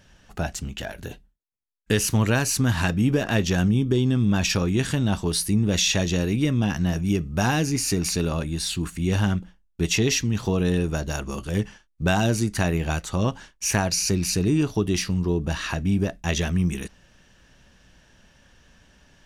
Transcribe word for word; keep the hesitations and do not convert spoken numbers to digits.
صحبت می‌کرده. اسم و رسم حبیب عجمی بین مشایخ نخستین و شجره معنوی بعضی سلسله‌های صوفیه هم به چشم می‌خوره و در واقع بعضی طریقت‌ها سرسلسله خودشون رو به حبیب عجمی میره.